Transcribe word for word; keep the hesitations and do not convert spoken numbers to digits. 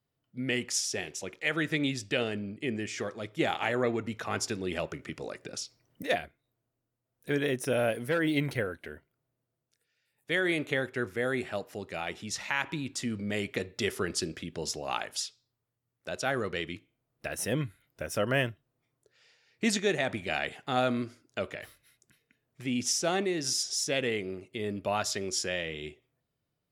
makes sense. Like everything he's done in this short, like, yeah, Ira would be constantly helping people like this. Yeah. It's uh, very in character. Very in character, very helpful guy. He's happy to make a difference in people's lives. That's Iroh, baby. That's him. That's our man. He's a good, happy guy. Um, okay. The sun is setting in Ba Sing Se